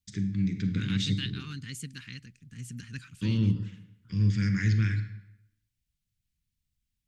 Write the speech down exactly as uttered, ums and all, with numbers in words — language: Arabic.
تبني تبدا عشان نفسك انت اه انت عايز تبدا حياتك، انت عايز تبدا حياتك حرفيا يعني. اه اه فاهم، عايز بقى